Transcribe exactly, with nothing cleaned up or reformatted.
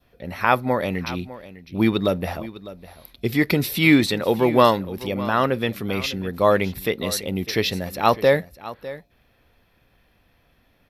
and have more energy, we would love to help. If you're confused and overwhelmed with the amount of information regarding fitness and nutrition that's out there,